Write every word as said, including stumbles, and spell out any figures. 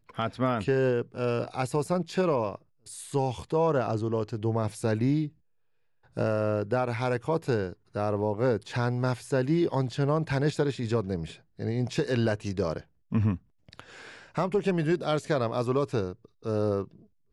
حتما که اساساً چرا ساختار عضلات دو مفصلی در حرکات در واقع چند مفصلی آنچنان تنش درش ایجاد نمیشه، یعنی این چه علتی داره. همونطور که میدونید عرض کردم عضلات